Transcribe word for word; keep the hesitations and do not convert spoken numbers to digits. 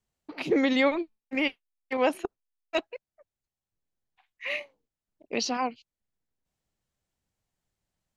ممكن مليون جنيه بس. مش عارف.